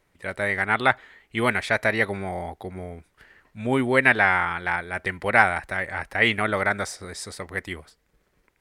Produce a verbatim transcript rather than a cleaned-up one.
trata de ganarla. Y bueno, ya estaría como, como muy buena la, la, la temporada hasta, hasta ahí, ¿no? Logrando esos, esos objetivos.